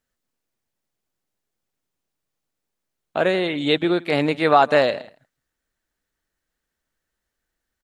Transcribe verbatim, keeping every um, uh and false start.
अरे ये भी कोई कहने की बात है।